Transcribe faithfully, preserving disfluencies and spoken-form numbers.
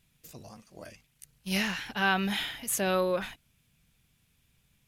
along the way? Yeah. Um, so